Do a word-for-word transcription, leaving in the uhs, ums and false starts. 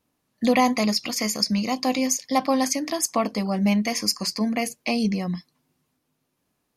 Durante los procesos migratorios, la población transporta igualmente sus costumbres e idioma.